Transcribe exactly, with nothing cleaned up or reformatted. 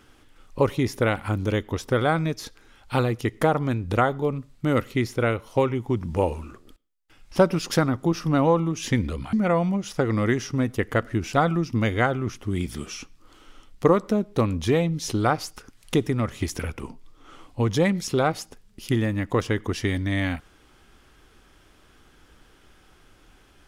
ορχήστρα Αντρέ Κοστελάνετς, αλλά και Carmen Dragon με ορχήστρα Hollywood Bowl. Θα τους ξανακούσουμε όλους σύντομα. Σήμερα όμως θα γνωρίσουμε και κάποιους άλλους μεγάλους του είδους. Πρώτα τον James Last και την ορχήστρα του. Ο James Last, χίλια εννιακόσια είκοσι εννέα